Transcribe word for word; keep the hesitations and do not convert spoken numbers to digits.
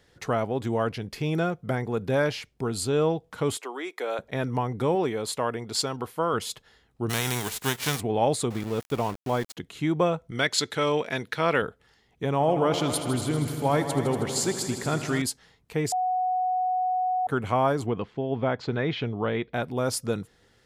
Travel to Argentina, Bangladesh, Brazil, Costa Rica, and Mongolia starting December first. Remaining restrictions will also be lifted on flights to Cuba, Mexico, and Qatar. In all, Russia's resumed flights with over sixty countries, case record highs with a full vaccination rate at less than